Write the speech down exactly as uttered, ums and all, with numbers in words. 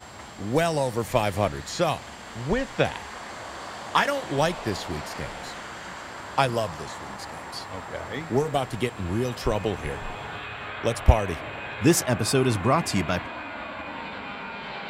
well over five hundred. So, with that, I don't like this week's games. I love this week's games. Okay. We're about to get in real trouble here. Let's party. This episode is brought to you by